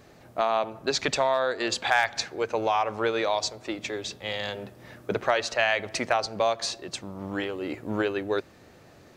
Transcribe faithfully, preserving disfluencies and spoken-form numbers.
Um, this guitar is packed with a lot of really awesome features, and with a price tag of two thousand bucks, it's really, really worth it.